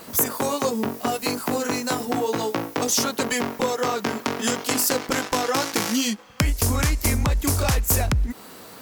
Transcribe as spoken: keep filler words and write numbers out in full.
психологу, а він хворий на голову. А що тобі порадив? Якісь препарати? Ні. Пить, курить і матюкаться.